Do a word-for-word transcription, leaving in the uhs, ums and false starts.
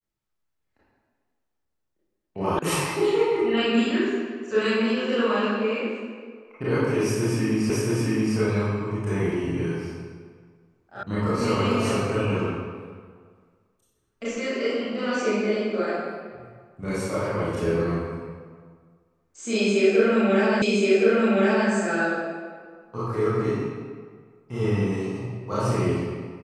Wow, ¿No hay niños? ¿Solo hay niños de lo malo que es? creo que este sí, este sí suena un poquito de grillos. Ah, Me costó, me costó Mira, entenderlo. es que es demasiado intelectual. No es para cualquiera, ¿no? Sí, sí es con un humor avan- sí, sí es con un humor avanzado. Ok, ok. Eh, voy a seguir.